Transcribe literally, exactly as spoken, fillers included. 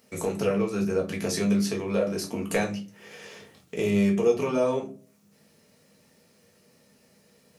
encontrarlos desde la aplicación del celular de Skullcandy. Eh, por otro lado,